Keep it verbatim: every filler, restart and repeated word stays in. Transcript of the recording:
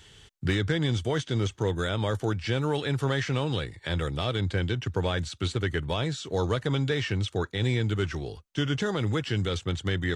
The opinions voiced in this program are for general information only and are not intended to provide specific advice or recommendations for any individual. To determine which investments may be